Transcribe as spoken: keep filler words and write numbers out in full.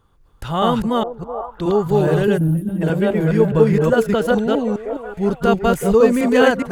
थांब, तो व्हायरल नवीन व्हिडिओ बघितलास कसा? पुरता फसलोय मी त्यात.